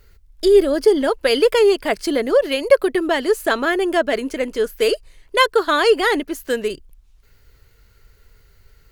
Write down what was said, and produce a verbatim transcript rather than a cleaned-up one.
ఈ రోజుల్లో పెళ్లికయ్యే ఖర్చులను రెండు కుటుంబాలు సమానంగా భరించడం చూస్తే నాకు హాయిగా అనిపిస్తుంది.